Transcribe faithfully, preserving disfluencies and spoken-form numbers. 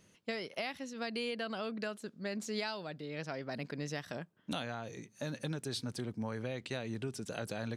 Ja, ergens waardeer je dan ook dat mensen jou waarderen, zou je bijna kunnen zeggen. Nou ja, en, en het is natuurlijk mooi werk. Ja, je doet het uiteindelijk